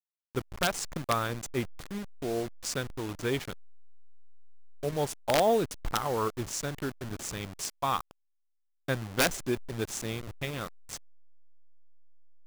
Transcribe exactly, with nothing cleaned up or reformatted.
the press combines a twofold centralization. Almost all its power is centered in the same spot and vested in the same hands.